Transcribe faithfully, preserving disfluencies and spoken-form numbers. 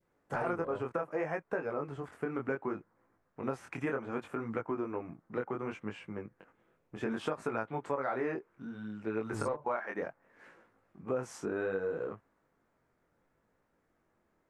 استحاله ايوه تبقى اه. شفتها في اي حته غير لو انت شفت فيلم بلاك ويدو. وناس كتيره ما شافتش فيلم بلاك ويدو، انه بلاك ويدو مش مش من مش اللي الشخص اللي هتموت تتفرج عليه غير لسبب بالظبط. واحد يعني. بس آه،